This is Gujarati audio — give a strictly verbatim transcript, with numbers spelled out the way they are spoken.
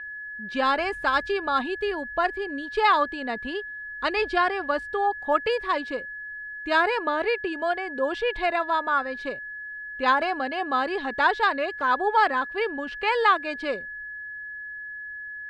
જ્યારે સાચી માહિતી ઉપરથી નીચે આવતી નથી અને જ્યારે વસ્તુઓ ખોટી થાય છે, ત્યારે મારી ટીમોને દોષી ઠેરવવામાં આવે છે, ત્યારે મને મારી હતાશાને કાબૂમાં રાખવી મુશ્કેલ લાગે છે.